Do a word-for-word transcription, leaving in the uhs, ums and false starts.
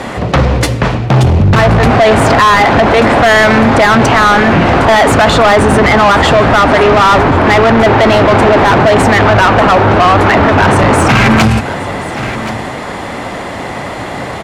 I've been placed at a big firm downtown that specializes in intellectual property law, and I wouldn't have been able to get that placement without the help of all of my professors.